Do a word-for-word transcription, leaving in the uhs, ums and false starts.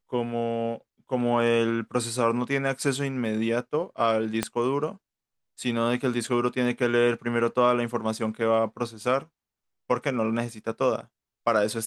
como, como el procesador no tiene acceso inmediato al disco duro, sino de que el disco duro tiene que leer primero toda la información que va a procesar, porque no lo necesita toda. Para eso está